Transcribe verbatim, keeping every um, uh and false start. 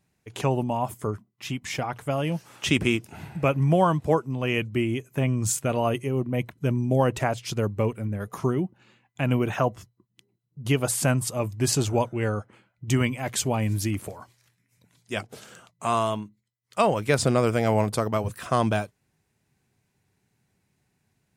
kill them off for cheap shock value. Cheap heat. But more importantly, it'd be things that like it would make them more attached to their boat and their crew, and it would help give a sense of this is what we're doing X, Y, and Z for. Yeah. Um, oh, I guess another thing I want to talk about with combat